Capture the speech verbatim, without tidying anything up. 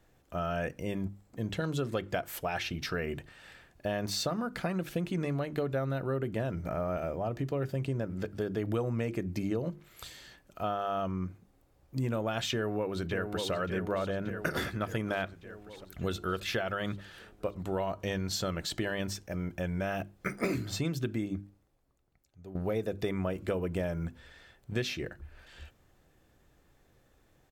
uh, in in terms of like that flashy trade. And some are kind of thinking they might go down that road again. Uh, a lot of people are thinking that th- th- they will make a deal. Um, you know, last year, what was it, Derek Brassard they brought in? Nothing that was earth-shattering, but brought in some experience. And, and that seems to be the way that they might go again this year.